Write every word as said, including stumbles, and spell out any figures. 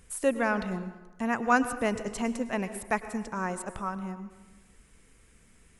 stood round him, and at once bent attentive and expectant eyes upon him.